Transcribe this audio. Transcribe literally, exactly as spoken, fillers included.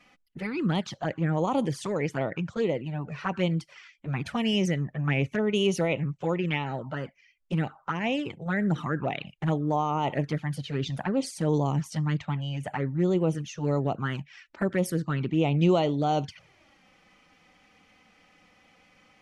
very much, uh, you know, a lot of the stories that are included, you know, happened in my twenties and, and my thirties, right? I'm forty now, but, you know, I learned the hard way in a lot of different situations. I was so lost in my twenties. I really wasn't sure what my purpose was going to be. I knew I loved